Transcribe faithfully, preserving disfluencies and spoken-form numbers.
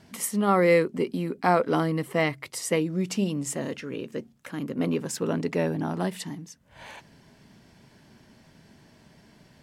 the scenario that you outline affect, say, routine surgery of the kind that many of us will undergo in our lifetimes?